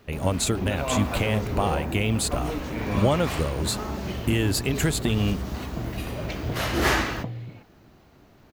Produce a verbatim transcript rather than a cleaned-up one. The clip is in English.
On certain apps, you can't buy GameStop. One of those is interesting